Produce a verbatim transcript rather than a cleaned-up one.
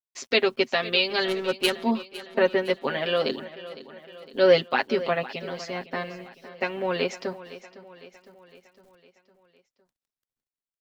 Espero que también al mismo tiempo traten de poner lo del, lo del patio para que no sea tan, tan molesto.